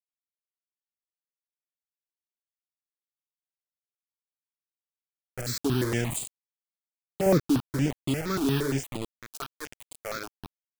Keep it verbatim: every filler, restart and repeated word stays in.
descobrimento. É maneira isso.